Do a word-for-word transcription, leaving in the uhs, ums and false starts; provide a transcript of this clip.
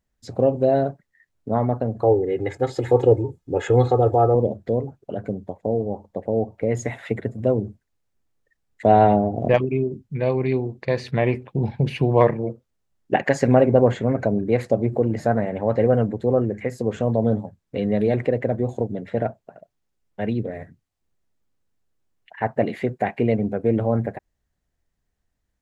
الاستقرار ده نوعا ما كان قوي، لأن في نفس الفترة دي برشلونة خد أربعة دوري أبطال، ولكن تفوق تفوق كاسح في فكرة الدوري. ف دوري دوري وكاس ملك وسوبر. لا، كأس الملك ده برشلونة كان بيفطر بيه كل سنة، يعني هو تقريبا البطولة اللي تحس برشلونة ضامنها، لأن الريال كده كده بيخرج من فرق غريبة يعني. حتى الإفيه بتاع كيليان امبابي اللي هو أنت